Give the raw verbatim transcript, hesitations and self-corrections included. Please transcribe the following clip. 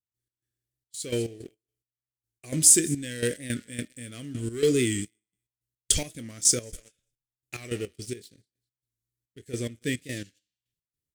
So I'm sitting there and, and, and I'm really talking myself out of the position because I'm thinking,